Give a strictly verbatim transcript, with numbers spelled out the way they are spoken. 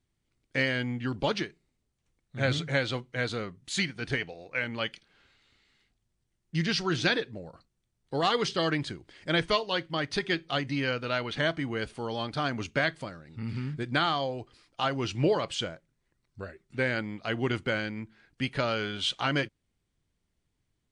and your budget has mm-hmm. has a has a seat at the table, and like you just resent it more. Or I was starting to. And I felt like my ticket idea that I was happy with for a long time was backfiring. Mm-hmm. That now I was more upset right. than I would have been because I'm at